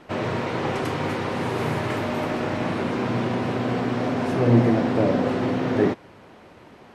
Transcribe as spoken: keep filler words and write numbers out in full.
So we can